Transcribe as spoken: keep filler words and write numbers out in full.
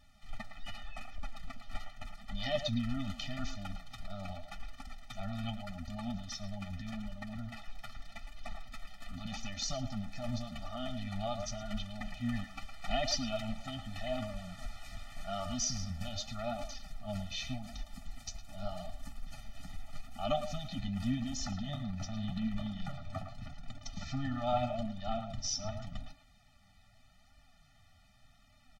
You have to be really careful. Uh, I really don't want to blow this. I want to do it in order. But if there's something that comes up behind you, a lot of times you won't hear it. Actually, I don't think we have one. Uh, this is the best route on a short. Uh, I don't think you can do this again until you do the uh, free ride on the island cycle.